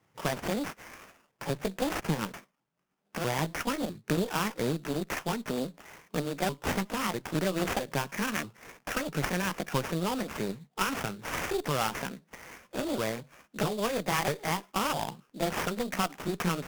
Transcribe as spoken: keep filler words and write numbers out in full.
Click this, take a discount. Brad twenty, B R A D twenty, when you go check out at keto reset dot com. twenty percent off the course enrollment fee. Awesome, super awesome. Anyway, don't worry about it at all. There's something called ketones